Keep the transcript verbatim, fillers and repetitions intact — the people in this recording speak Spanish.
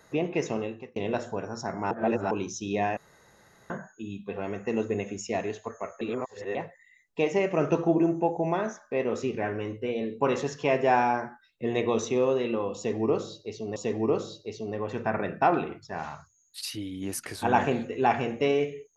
bien, que son el que tiene las Fuerzas Armadas, la policía y pues obviamente los beneficiarios por parte de la universidad, que ese de pronto cubre un poco más, pero sí, realmente, el, por eso es que allá el negocio de los seguros es un, seguros es un negocio tan rentable, o sea, sí, es que es a la gente, la gente